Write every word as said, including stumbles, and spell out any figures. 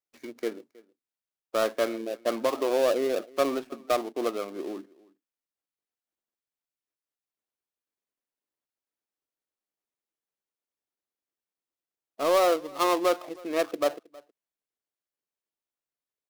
كده. فكان كان برضه هو ايه الحصان الاسود بتاع البطوله زي ما بيقول. هو سبحان الله تحس ان هي بتبقى